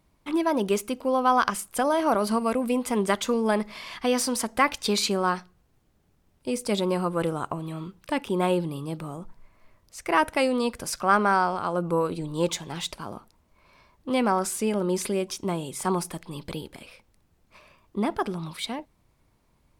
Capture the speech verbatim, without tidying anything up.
Hnevane gestikulovala a z celého rozhovoru Vincent začul len a ja som sa tak tešila. Isté, že nehovorila o ňom. Taký naivný nebol. Skrátka ju niekto sklamal alebo ju niečo naštvalo. Nemal síl myslieť na jej samostatný príbeh. Napadlo mu však,